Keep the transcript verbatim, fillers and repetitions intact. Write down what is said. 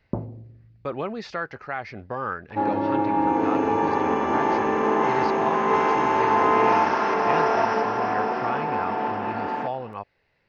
But when we start to crash and burn and go hunting for God in wisdom and direction, it is often too late again, and often we are crying out when we have fallen off